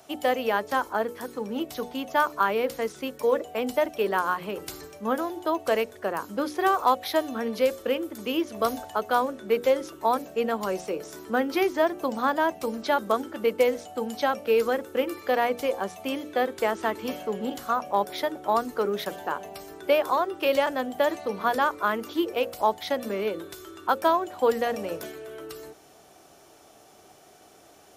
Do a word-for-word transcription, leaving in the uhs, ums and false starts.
तर याचा अर्थ तुम्ही चुकीचा I F S C code enter केला आहे, म्हणून तो करेक्ट करा. दुसरा ऑप्शन म्हणजे print these bunk account details on invoices. म्हणजे जर तुम्हाला तुमच्या बंक डिटेल्स तुमच्या केवर प्रिंट करायचे असतील तर त्यासाठी तुम्ही हा ऑप्शन ऑन करू शकता. ते ऑन केल्यानंतर तुम्हाला आणखी एक ऑप्शन मिळेल, अकाउंट होल्डर नेम.